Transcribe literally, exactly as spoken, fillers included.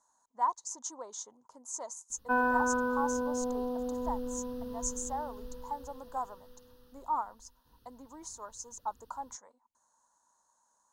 That situation consists in the best possible state of defense and necessarily depends on the government, the arms, and the resources of the country.